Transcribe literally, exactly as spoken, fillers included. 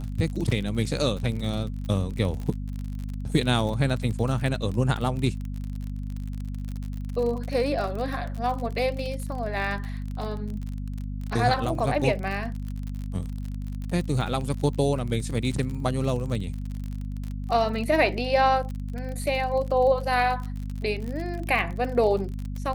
Thế cụ thể là mình sẽ ở thành uh, ở kiểu huyện nào hay là thành phố nào hay là ở luôn Hạ Long đi? Ừ, thế thì ở luôn Hạ Long một đêm đi, xong rồi là um, Hạ Long cũng có bãi biển mà. Ừ. Thế từ Hạ Long ra Cô Tô là mình sẽ phải đi thêm bao nhiêu lâu nữa mày nhỉ? Ờ, mình sẽ phải đi uh, xe ô tô ra đến cảng Vân Đồn, sau